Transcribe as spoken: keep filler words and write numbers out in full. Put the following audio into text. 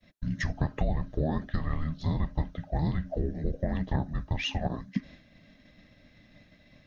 Il giocatore può anche realizzare particolari combo con entrambi i personaggi.